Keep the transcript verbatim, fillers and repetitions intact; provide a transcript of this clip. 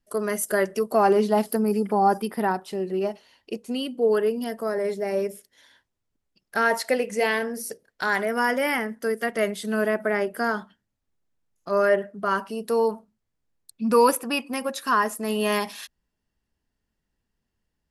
को मिस करती हूँ। कॉलेज लाइफ तो मेरी बहुत ही खराब चल रही है। इतनी बोरिंग है कॉलेज लाइफ। आजकल एग्जाम्स आने वाले हैं तो इतना टेंशन हो रहा है पढ़ाई का। और बाकी तो दोस्त भी इतने कुछ खास नहीं है।